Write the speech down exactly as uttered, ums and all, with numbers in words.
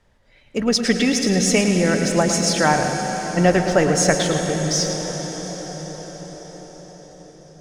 It was produced in the same year as Lysistrata, another play with sexual themes.